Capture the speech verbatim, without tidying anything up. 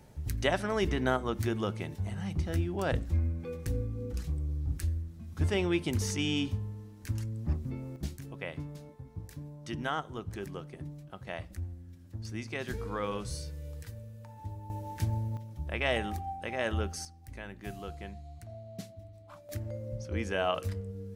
Definitely did not look good looking. And I tell you what, good thing we can see. Okay, did not look good looking. Okay, so these guys are gross. That guy, that guy looks kind of good looking. So he's out.